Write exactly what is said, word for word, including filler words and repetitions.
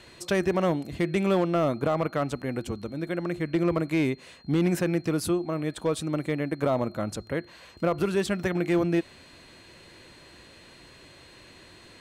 First అయితే మనం హెడ్డింగ్లో ఉన్న గ్రామర్ కాన్సెప్ట్ ఏంటో చూద్దాం. ఎందుకంటే మనకి హెడ్డింగ్లో మనకి మీనింగ్స్ అన్నీ తెలుసు, మనం నేర్చుకోవాల్సింది మనకి ఏంటంటే గ్రామర్ కాన్సెప్ట్, రైట్? మీరు అబ్జర్వ్ చేసినట్టయితే మనకి ఏముంది,